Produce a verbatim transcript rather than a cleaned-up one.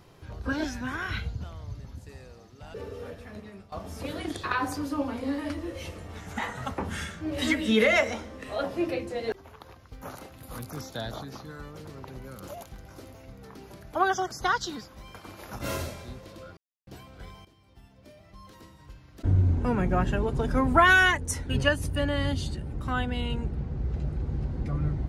What is that? Trying to get him upstairs. Haley's ass was on my head. Did you eat it? Well, I think I did. Like the statues here, where'd they go? Oh my gosh, like statues! Oh my gosh, I look like a rat! We just finished climbing